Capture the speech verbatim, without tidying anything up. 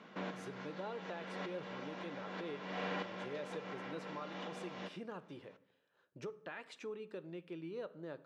जिम्मेदार tax payer होने के नाते मुझे ऐसे बिजनेस मालिकों से घिन आती है जो टैक्स चोरी करने के लिए अपने